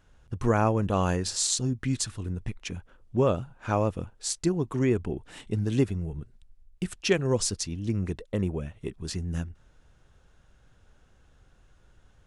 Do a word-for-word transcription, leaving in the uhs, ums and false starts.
The brow and eyes, so beautiful in the picture, were, however, still agreeable in the living woman. If generosity lingered anywhere, it was in them.